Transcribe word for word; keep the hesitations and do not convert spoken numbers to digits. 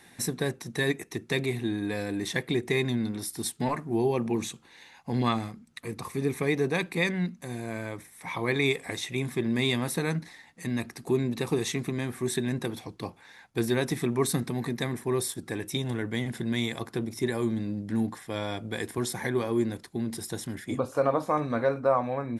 الناس ابتدت تت- تتجه ل- لشكل تاني من الاستثمار وهو البورصة. هما تخفيض الفايدة ده كان آه، في حوالي عشرين في المية مثلا، انك تكون بتاخد عشرين في المية من الفلوس اللي انت بتحطها. بس دلوقتي في البورصة انت ممكن تعمل فرص في التلاتين ولا أربعين في المية، اكتر بكتير قوي من البنوك، فبقت فرصة حلوة قوي انك تكون بتستثمر فيها. بس انا بسمع عن المجال ده عموما